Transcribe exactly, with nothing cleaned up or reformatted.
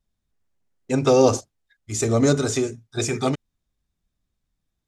ciento dos. Y se comió trescientos mil.